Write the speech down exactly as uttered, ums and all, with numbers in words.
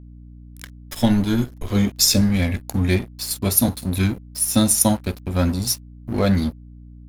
trente-deux rue Samuel Goulet, soixante-deux, cinq cent quatre-vingt-dix, Oignies